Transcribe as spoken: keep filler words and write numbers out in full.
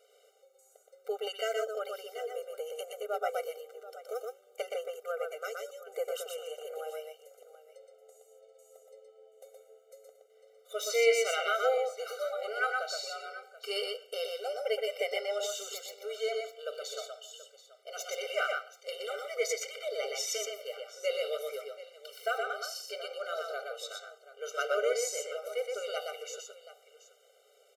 Publicado originalmente en eva ballarín punto com el veintinueve de mayo de dos mil diecinueve. José Saramago dijo en una ocasión que el nombre que tenemos sustituye lo que somos. En hostelería, el nombre describe la esencia del negocio, quizá más que ninguna otra cosa, los valores, el concepto y la filosofía.